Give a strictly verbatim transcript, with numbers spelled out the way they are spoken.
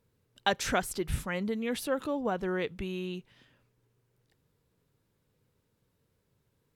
a trusted friend in your circle, whether it be